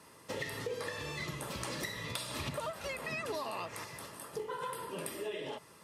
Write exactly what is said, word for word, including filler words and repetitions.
Fucking you lost!